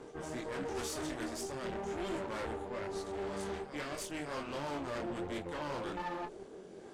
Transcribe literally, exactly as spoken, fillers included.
With the Emperor sitting at his side approved my request. He asked me how long I would be gone, and